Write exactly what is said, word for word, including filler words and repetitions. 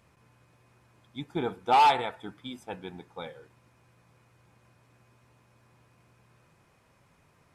You could have died after peace had been declared.